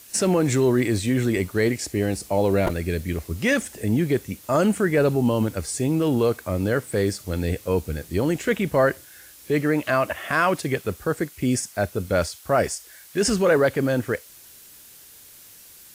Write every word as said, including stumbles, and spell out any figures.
Someone jewelry is usually a great experience all around. They get a beautiful gift, and you get the unforgettable moment of seeing the look on their face when they open it. The only tricky part, figuring out how to get the perfect piece at the best price. This is what I recommend for